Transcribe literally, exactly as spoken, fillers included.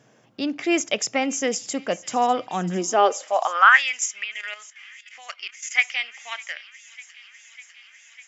Increased expenses took a toll on results for Alliance Minerals for its second quarter.